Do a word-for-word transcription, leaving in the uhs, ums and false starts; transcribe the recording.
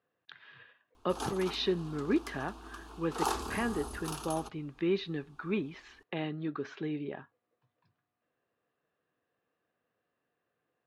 Operation Marita was expanded to involve the invasion of Greece and Yugoslavia.